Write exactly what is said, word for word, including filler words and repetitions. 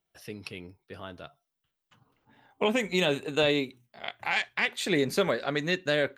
thinking behind that? Well, I think, you know, they uh, actually, in some ways, I mean, they're